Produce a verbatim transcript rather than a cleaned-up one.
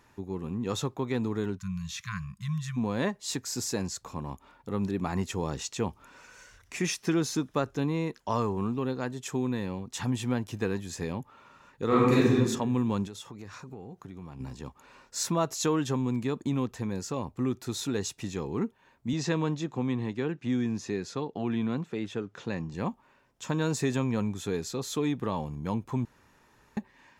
고른 여섯 곡의 노래를 듣는 시간, 임진모의 식스센스 코너. 여러분들이 많이 좋아하시죠? 큐시트를 쓱 봤더니 아유, 오늘 노래가 아주 좋으네요. 잠시만 기다려주세요. 여러분께 선물 먼저 소개하고 그리고 만나죠. 스마트 저울 전문기업 이노템에서 블루투스 레시피 저울, 미세먼지 고민 해결 뷰인스에서 올인원 페이셜 클렌저, 천연세정연구소에서 소이브라운 명품,